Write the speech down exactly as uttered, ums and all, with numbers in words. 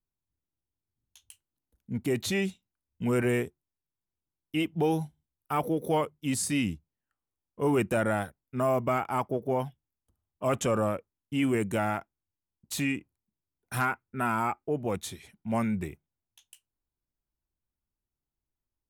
Nkechi nwere ikpo akwụkwọ isii o wetara n'ọba akwụkwọ ọ chọrọ iweghachi ha n'ụbọchị Mọnde.